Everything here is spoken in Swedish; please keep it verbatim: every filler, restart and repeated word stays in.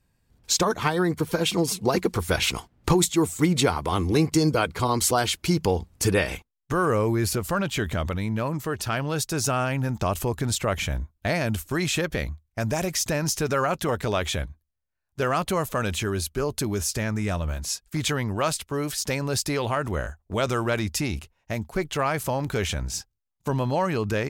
Start hiring professionals like a professional. Post your free job on linkedin dot com slash people today. Burrow is a furniture company known for timeless design and thoughtful construction, and free shipping, and that extends to their outdoor collection. Their outdoor furniture is built to withstand the elements, featuring rust-proof stainless steel hardware, weather-ready teak, and quick-dry foam cushions. For Memorial Day,